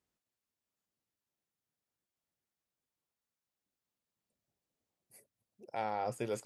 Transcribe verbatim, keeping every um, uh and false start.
Ah, sí, las